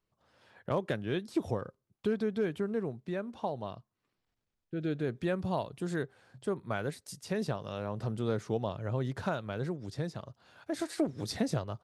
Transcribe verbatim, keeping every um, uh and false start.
然后感觉一会儿，对对对，就是那种鞭炮嘛，对对对，鞭炮就是就买的是几千响的，然后他们就在说嘛，然后一看买的是五千响的，哎，说这是五千响的，